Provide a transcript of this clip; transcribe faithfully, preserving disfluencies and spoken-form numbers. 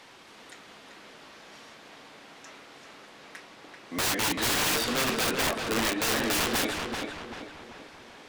Maybe this is a little bit of